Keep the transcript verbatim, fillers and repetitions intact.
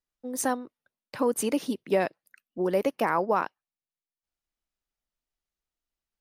忠心，兔子的怯弱，狐狸的狡猾